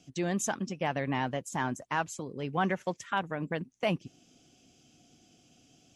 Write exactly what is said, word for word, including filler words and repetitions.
doing something together now that sounds absolutely wonderful. Todd Rundgren, thank you.